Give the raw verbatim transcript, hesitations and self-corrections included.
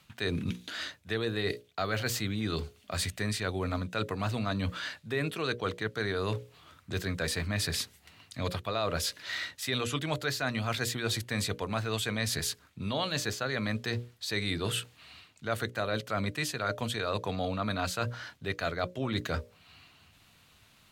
debe de haber recibido asistencia gubernamental por más de un año dentro de cualquier periodo de treinta y seis meses. En otras palabras, si en los últimos tres años has recibido asistencia por más de doce meses, no necesariamente seguidos, le afectará el trámite y será considerado como una amenaza de carga pública.